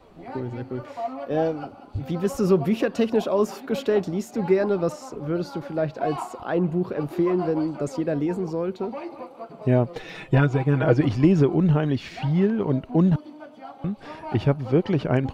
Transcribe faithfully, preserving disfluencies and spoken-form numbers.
Cool, sehr cool. Ähm, wie bist du so büchertechnisch aufgestellt? Liest du gerne? Was würdest du vielleicht als ein Buch empfehlen, wenn das jeder lesen sollte? Ja, ja, sehr gerne. Also ich lese unheimlich viel und unheimlich. Ich habe wirklich ein